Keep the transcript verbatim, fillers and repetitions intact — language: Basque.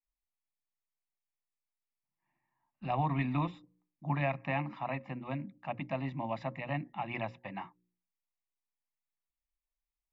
Laburbilduz, gure artean jarraitzen duen kapitalismo basatiaren adierazpena.